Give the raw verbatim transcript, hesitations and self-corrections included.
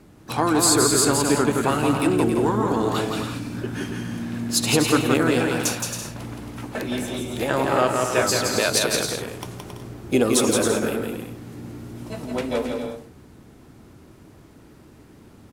Hardest service elevator to find in the world. Stanford Marriott. Easy, down, up, up, down, down, down, down. You know, some better than me.